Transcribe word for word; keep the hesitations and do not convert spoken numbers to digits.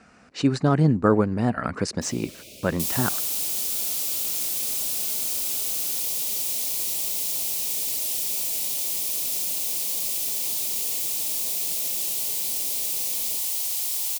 She was not in Berwin Manor on Christmas Eve, but in town.